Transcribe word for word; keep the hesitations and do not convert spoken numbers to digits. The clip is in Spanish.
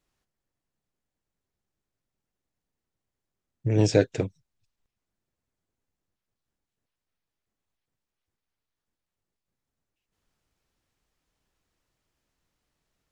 Exacto.